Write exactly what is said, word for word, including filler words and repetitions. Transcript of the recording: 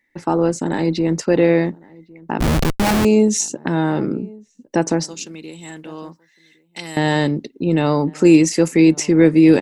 Follow us on I G and Twitter. Um, that's our social media handle. And, you know, please feel free to review